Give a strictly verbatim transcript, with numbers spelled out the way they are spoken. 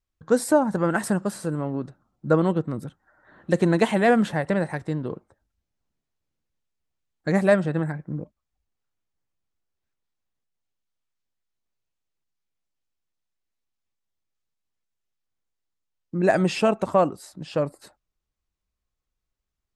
القصه هتبقى من احسن القصص اللي موجوده، ده من وجهه نظري. لكن نجاح اللعبه مش هيعتمد على الحاجتين دول. نجاح اللعبه مش هيعتمد على الحاجتين دول. لا مش شرط خالص، مش شرط.